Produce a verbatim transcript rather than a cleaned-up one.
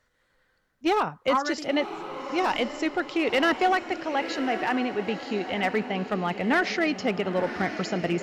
Yeah, it's Already just and it's yeah, it's super cute, and I feel like the collection they've I mean, it would be cute in everything from, like, a nursery to get a little print for somebody's